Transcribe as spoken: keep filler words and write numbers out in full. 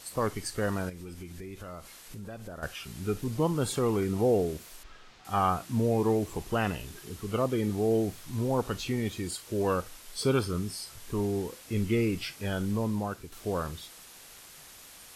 start experimenting with big data in that direction. That would not necessarily involve uh, more role for planning. It would rather involve more opportunities for citizens to engage in non-market forums.